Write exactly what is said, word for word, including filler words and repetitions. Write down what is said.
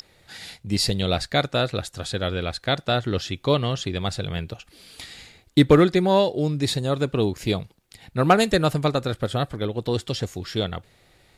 Diseño las cartas, las traseras de las cartas, los iconos y demás elementos. Y por último, un diseñador de producción. Normalmente no hacen falta tres personas porque luego todo esto se fusiona.